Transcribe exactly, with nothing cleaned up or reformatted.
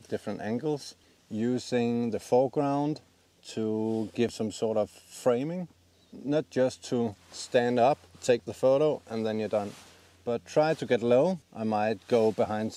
different angles, using the foreground to give some sort of framing, not just to stand up, take the photo and then you're done, but try to get low. I might go behind